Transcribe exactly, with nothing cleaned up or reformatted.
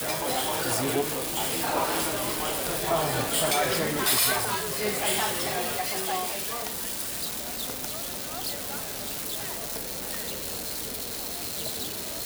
Sirup. Oh, das kann alles schon möglich machen.